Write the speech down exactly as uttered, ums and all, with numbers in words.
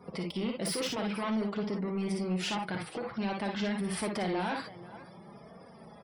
Susz marihuany ukryty był między innymi w szafkach w kuchni, a także w fotelach.